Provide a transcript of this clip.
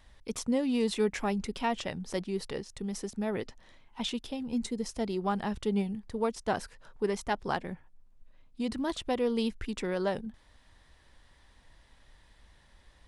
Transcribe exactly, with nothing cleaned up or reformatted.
"It's no use your trying to catch him," said Eustace to Missus Merrit, as she came into the study one afternoon towards dusk with a step-ladder. "You'd much better leave Peter alone."